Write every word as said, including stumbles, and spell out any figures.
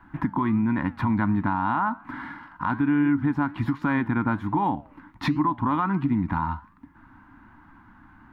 듣고 있는 애청자입니다. 아들을 회사 기숙사에 데려다주고 집으로 돌아가는 길입니다.